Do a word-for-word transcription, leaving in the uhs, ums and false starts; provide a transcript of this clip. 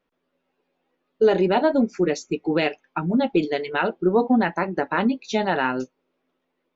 L'arribada d'un foraster cobert amb una pell d'animal provoca un atac de pànic general.